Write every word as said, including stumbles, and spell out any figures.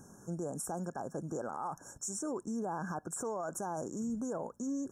零点三个百分点了啊，指数依然还不错，在一六一